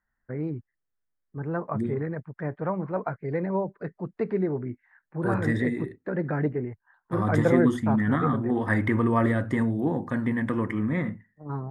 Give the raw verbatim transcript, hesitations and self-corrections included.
भाई मतलब ये अकेले ने, कह तो रहा हूँ, मतलब अकेले ने वो एक कुत्ते के लिए, वो भी पूरा और जैसे, एक कुत्ते और एक गाड़ी के लिए पूरा हाँ जैसे वो अंडरवर्ल्ड सीन साफ है ना, कर दिया बंदे वो ने। हाई टेबल वाले आते हैं वो कॉन्टिनेंटल होटल में, हाँ